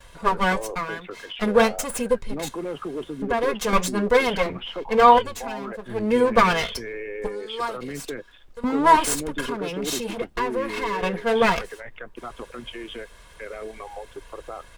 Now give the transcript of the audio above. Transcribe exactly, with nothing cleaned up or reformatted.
Hogarth's arm and went to see the picture, better judge than Brandon, in all the triumph of her new bonnet, the lightest, the most becoming she had ever had in her life.